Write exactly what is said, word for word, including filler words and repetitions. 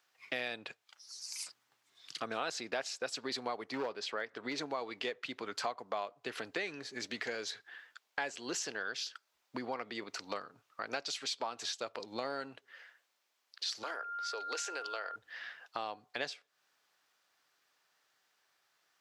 And I mean, honestly, that's that's the reason why we do all this, right? The reason why we get people to talk about different things is because as listeners, we want to be able to learn, right? Not just respond to stuff, but learn, just learn. So listen and learn. Um, and that's